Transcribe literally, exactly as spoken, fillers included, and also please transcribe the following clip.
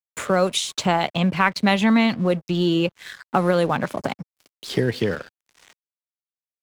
approach to impact measurement would be a really wonderful thing. Hear, hear.